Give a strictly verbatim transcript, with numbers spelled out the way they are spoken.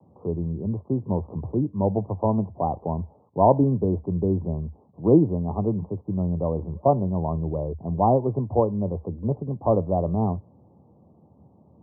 creating the industry's most complete mobile performance platform while being based in Beijing, raising one hundred sixty million dollars in funding along the way, and why it was important that a significant part of that amount